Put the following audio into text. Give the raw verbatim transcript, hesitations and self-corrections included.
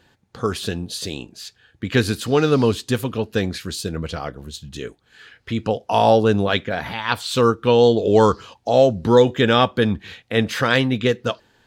person scenes, because it's one of the most difficult things for cinematographers to do. People all in like a half circle or all broken up and, and trying to get the